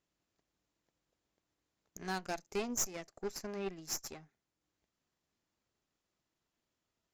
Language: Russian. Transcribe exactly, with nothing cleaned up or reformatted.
на гортензии откусанные листья.